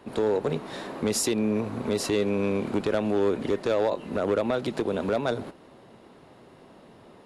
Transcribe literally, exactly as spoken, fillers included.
Untuk apa ni, mesin mesin gunting rambut, dia kata awak nak beramal, kita pun nak beramal.